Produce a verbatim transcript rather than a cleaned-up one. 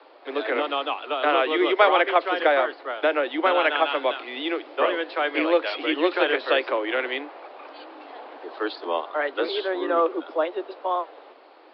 Look at no, him. No, no, no. No, no, look, you, you look, might want to cuff this guy up. First, no, no, you might no, want to no, cuff no, him no. up. You know, don't bro, even try me he like looks, that. He looks like a psycho. You know what I mean? Okay, first of all, all right. Do you either you know who planted this bomb?